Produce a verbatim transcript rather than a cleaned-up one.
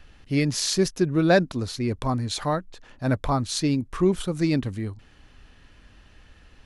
He insisted relentlessly upon his heart and upon seeing proofs of the interview.